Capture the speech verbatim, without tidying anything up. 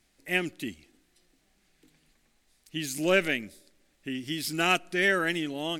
empty. He's living. He, he's not there any longer.